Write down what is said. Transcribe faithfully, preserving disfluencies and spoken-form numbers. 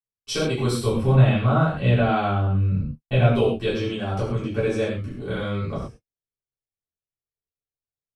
C di questo fonema era, mm, era doppia geminata, quindi per esempio, ehm,